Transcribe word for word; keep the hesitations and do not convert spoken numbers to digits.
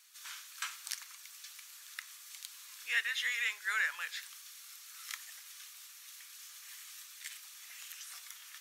Yeah, this year you didn't grow that much.